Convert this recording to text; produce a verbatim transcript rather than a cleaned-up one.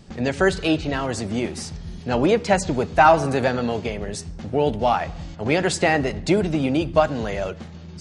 in their first eighteen hours of use. Now, we have tested with thousands of M M O gamers worldwide, and we understand that due to the unique button layout,